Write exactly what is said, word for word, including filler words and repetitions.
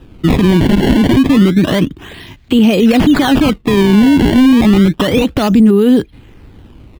med dem om. Det her, jeg synes også, at øh, når man går ægte op i noget,